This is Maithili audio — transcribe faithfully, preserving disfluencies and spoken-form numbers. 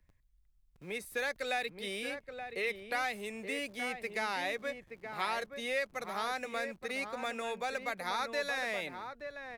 मिस्रक लड़की एकटा हिंदी गीत गाबि भारतीय प्रधानमंत्रीक मनोबल बढ़ा देलनि।